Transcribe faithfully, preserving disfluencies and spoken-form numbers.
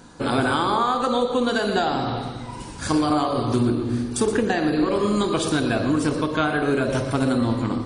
അവനാകെ നോക്കുന്നതല്ല ചുരുക്കുണ്ടായാൽ മതി, വേറൊന്നും പ്രശ്നമല്ല. നമ്മൾ ചെറുപ്പക്കാരുടെ ഒരു അധപ്പതനം നോക്കണം.